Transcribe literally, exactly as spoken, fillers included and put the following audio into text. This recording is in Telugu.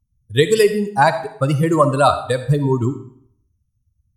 రెగ్యులేటింగ్ యాక్ట్ పదిహేడు వందల డెబ్బై మూడు